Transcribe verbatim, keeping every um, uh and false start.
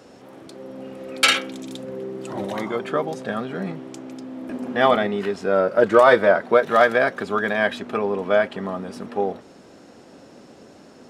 Away go troubles down the drain. Now what I need is a, a dry vac, wet dry vac, because we're going to actually put a little vacuum on this and pull.